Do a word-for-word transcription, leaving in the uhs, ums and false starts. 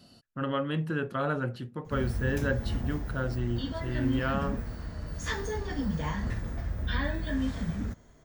Normalmente detrás de la salchipapa y ustedes salchichucas y 이 번 sería... 합류는 삼전역입니다. 다음 합류소는